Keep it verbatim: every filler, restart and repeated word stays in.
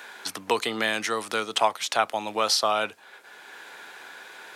He's the booking manager over there, the Talkers Tap on the West Side.